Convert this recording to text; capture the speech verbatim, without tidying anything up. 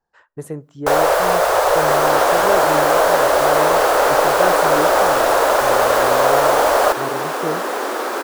Me sentía como con muchos rasguños en la cara, estos vacíos que que me daba la religión,